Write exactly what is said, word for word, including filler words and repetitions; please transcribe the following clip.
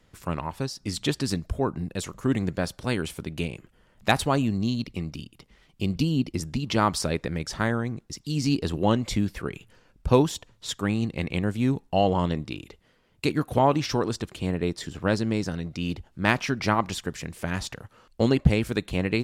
front office is just as important as recruiting the best players for the game. That's why you need Indeed. Indeed is the job site that makes hiring as easy as one, two, three. Post, screen, and interview all on Indeed. Get your quality shortlist of candidates whose resumes on Indeed match your job description faster. Only pay for the candidates